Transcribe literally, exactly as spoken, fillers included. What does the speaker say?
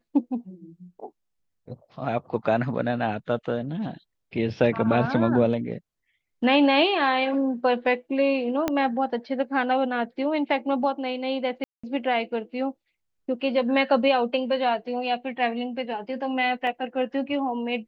आपको खाना बनाना आता तो है ना, कि ऐसा है कि बाहर से हाँ, मंगवा लेंगे? नहीं नहीं, I am perfectly you know मैं बहुत अच्छे से खाना बनाती हूँ। इनफैक्ट मैं बहुत नई नई रेसिपीज भी ट्राई करती हूँ, क्योंकि जब मैं कभी आउटिंग पे जाती हूँ या फिर ट्रैवलिंग पे जाती हूँ तो मैं प्रेफर करती हूँ कि होममेड